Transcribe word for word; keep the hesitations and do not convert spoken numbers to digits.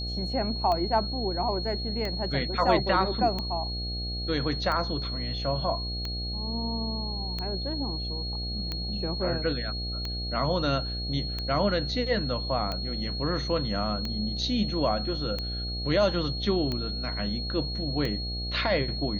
提前跑一下步，然后我再去练，它整个效果就更好。对，会加速糖原消耗。哦，还有这种说法，学会了。是这个样子。然后呢，你然后呢健的话，就也不是说你啊，你你记住啊，就是不要就是就着哪一个部位太过于